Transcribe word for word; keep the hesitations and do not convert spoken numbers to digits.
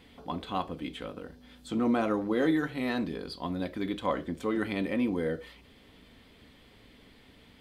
on top of each other. So no matter where your hand is on the neck of the guitar, you can throw your hand anywhere.